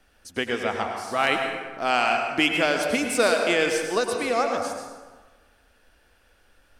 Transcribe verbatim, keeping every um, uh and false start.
as big as a house, right? Uh, because pizza is, let's be honest,